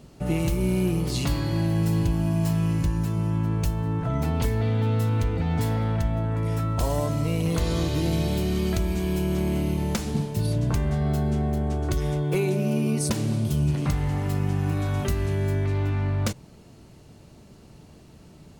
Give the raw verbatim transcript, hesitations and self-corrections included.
Pedir. Oh meu Deus, eis-me aqui.